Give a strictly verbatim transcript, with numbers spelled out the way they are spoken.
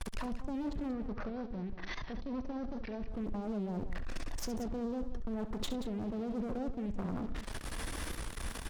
Transparency was a program that he was also dressed in all alike, so that they looked like the children of the regular orphan farm.